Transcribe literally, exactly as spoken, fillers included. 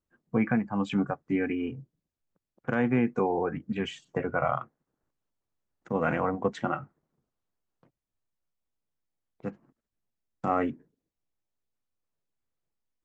をいかに楽しむかっていうより、プライベートを重視してるから、そうだね、俺もこっちかな。じゃはい。